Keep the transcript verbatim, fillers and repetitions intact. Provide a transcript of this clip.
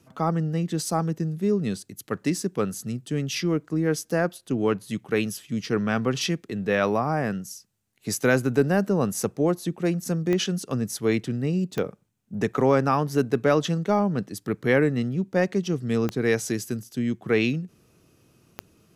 upcoming NATO summit in Vilnius, its participants need to ensure clear steps towards Ukraine's future membership in the alliance. He stressed that the Netherlands supports Ukraine's ambitions on its way to NATO. De Croo announced that the Belgian government is preparing a new package of military assistance to Ukraine,